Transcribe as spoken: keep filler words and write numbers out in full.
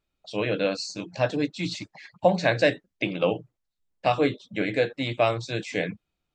所有的食物，它就会聚集。通常在顶楼，它会有一个地方是全